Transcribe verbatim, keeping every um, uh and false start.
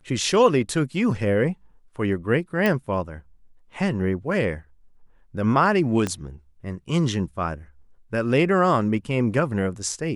She surely took you, Harry, for your great-grandfather, Henry Ware, the mighty woodsman and engine fighter that later on became governor of the state.